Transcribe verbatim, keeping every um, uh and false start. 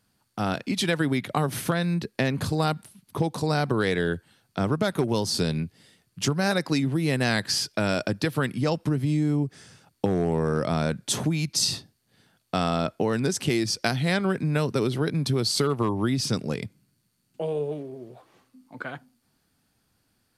Uh, each and every week, our friend and collab- co-collaborator, uh, Rebecca Wilson, dramatically reenacts uh, a different Yelp review or uh, tweet, uh, or in this case, a handwritten note that was written to a server recently. Oh, okay.